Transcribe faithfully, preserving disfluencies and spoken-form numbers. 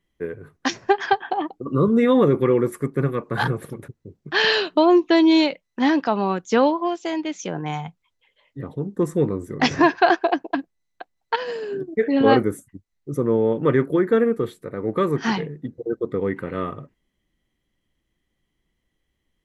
て、ななんで今までこれ俺作ってなかったんやなと思って。本当に、なんかもう情報戦ですよね。いや、本当そうなんですよね。結いや構あれです。その、まあ、旅行行かれるとしたら、ご家族はい。で行かれることが多いから、